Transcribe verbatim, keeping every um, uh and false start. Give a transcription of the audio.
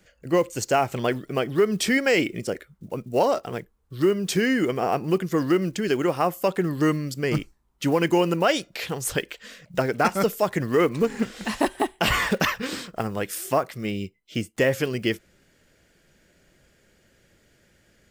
I go up to the staff and I'm like, I'm like, room two, mate. And he's like, what? I'm like, room two. I'm, I'm looking for room two. He's like, we don't have fucking rooms, mate. Do you want to go on the mic? And I was like, that, that's the fucking room. And I'm like, fuck me. He's definitely give